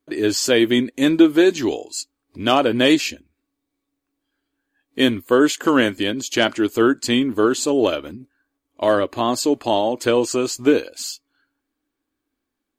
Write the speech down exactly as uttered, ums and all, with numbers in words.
is saving individuals, not a nation. In First Corinthians chapter thirteen, verse eleven, our Apostle Paul tells us this,